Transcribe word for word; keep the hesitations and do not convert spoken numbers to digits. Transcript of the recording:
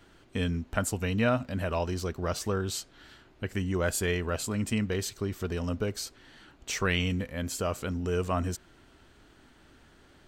in Pennsylvania and had all these like wrestlers, like the U S A wrestling team basically for the Olympics, train and stuff and live on his